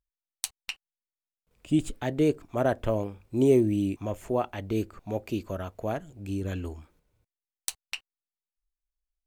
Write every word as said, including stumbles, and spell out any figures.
Kich adek maratong' nie wii mafua adek mokiko rakwar gi ralum.